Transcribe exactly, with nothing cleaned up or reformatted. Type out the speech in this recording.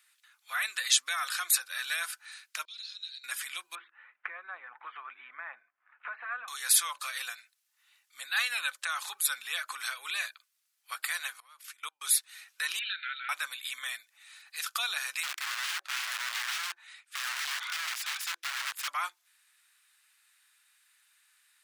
وعند إشباع الخمسة آلاف تبرهن أن فيلبس كان ينقصه الإيمان، فسأله يسوع قائلا: من أين نبتاع خبزا ليأكل هؤلاء؟ وكان جواب فيلبس دليلا على عدم الإيمان، إذ قال هذه في سبعة